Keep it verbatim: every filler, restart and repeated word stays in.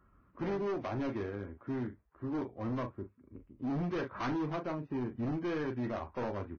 그리고 만약에 그 그거 얼마 그 임대 간이 화장실 임대비가 아까워가지고